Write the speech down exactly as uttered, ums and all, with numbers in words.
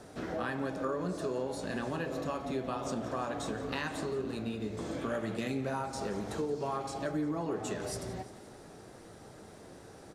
I'm with Irwin Tools, and I wanted to talk to you about some products that are absolutely needed for every gang box, every toolbox, every roller chest.